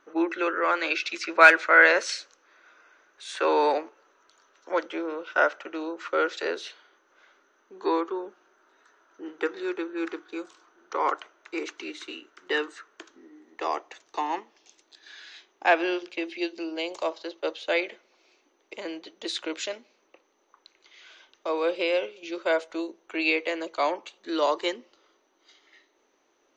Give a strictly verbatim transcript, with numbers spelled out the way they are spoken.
bootloader on H T C Wildfire S. So what you have to do first is go to w w w dot h t c dev dot com. I will give you the link of this website in the description. Over here you have to create an account, log in.